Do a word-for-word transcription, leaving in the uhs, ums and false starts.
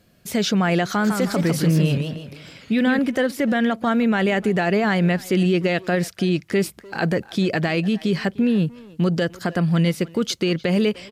से शुमाइला खान से खबरें सुनिए। यूनान की तरफ से बैनुल-अक़वामी मालियाती इदारे आई एम एफ से लिए गए कर्ज की किस्त अद, की अदायगी की हतमी मुद्दत ख़त्म होने से कुछ देर पहले